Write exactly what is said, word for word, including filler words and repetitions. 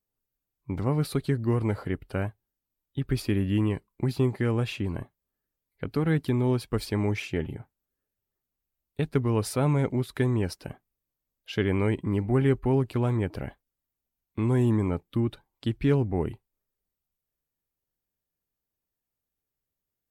Два высоких горных хребта и посередине узенькая лощина, которая тянулась по всему ущелью. Это было самое узкое место, шириной не более полукилометра, но именно тут кипел бой.